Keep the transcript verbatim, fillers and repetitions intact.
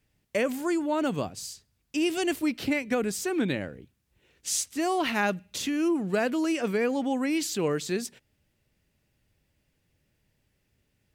every one of us, even if we can't go to seminary, still have two readily available resources